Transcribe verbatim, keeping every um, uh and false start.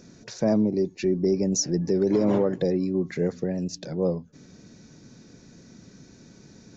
The family tree begins with the William Walter Euote referenced above.